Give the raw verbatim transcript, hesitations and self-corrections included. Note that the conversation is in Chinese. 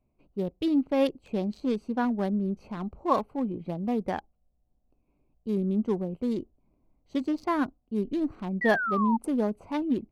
也并非全是西方文明强迫赋予人类的。以民主为例，实质上也蕴含着人民自由参与